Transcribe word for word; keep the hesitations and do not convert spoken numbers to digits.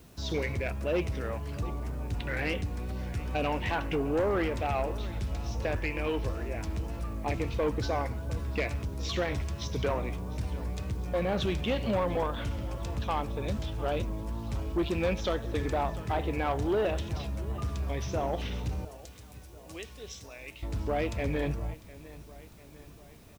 swing that leg through, right? I don't have to worry about stepping over, yeah. I can focus on, again, strength, stability. And as we get more and more confident, right, we can then start to think about, I can now lift myself with this leg, right, and then